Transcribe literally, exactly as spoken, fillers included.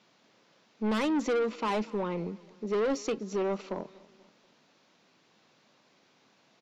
nine zero five one zero six zero four.